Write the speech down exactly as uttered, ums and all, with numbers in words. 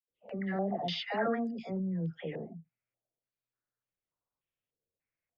known as shadowing and nucleating.